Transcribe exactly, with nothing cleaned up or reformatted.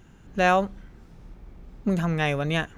แล้วมึงทำไงวะเนี่ย